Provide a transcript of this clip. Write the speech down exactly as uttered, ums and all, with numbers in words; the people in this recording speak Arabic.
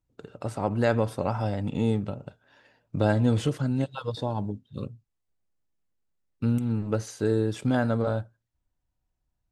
اصعب لعبة بصراحة، يعني ايه بقى, بقى يعني بشوفها ان هي لعبة صعبة بصراحة. امم بس اشمعنى بقى؟